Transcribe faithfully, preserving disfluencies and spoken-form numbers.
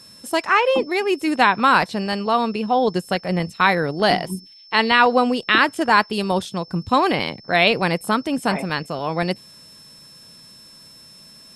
It's like, I didn't really do that much. And then lo and behold, it's like an entire list. Mm-hmm. And now when we add to that the emotional component, right? When it's something sentimental right. or when it's